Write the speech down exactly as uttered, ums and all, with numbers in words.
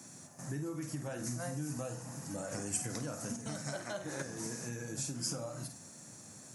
Beno bai, bai, bai, espero jaten. Senza